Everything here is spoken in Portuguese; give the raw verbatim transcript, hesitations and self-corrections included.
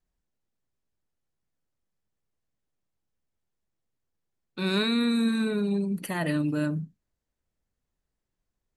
Hum, caramba.